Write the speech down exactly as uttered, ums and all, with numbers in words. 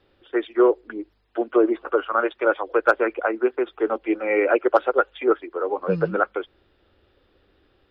sé si yo, mi punto de vista personal es que las agujetas hay, hay veces que no tiene, hay que pasarlas sí o sí, pero bueno, uh-huh. depende de las personas.